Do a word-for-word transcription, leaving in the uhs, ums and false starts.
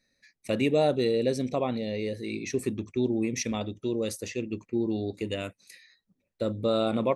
فدي بقى ب- لازم طبعا ي- ي- يشوف الدكتور ويمشي مع دكتور ويستشير دكتور وكده. طب انا